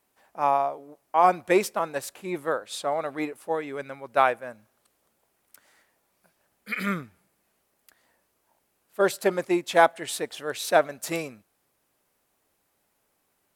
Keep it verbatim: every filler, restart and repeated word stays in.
uh, on based on this key verse. So I want to read it for you, and then we'll dive in. First Timothy chapter six, verse seventeen.